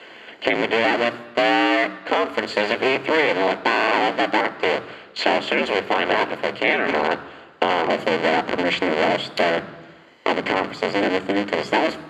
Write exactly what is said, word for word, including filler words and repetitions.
Can we do that with the conferences of E three and let that, let that back to? So as soon as we find out if we can or not, uh, hopefully we have permission to host uh, all the conferences and everything, because that was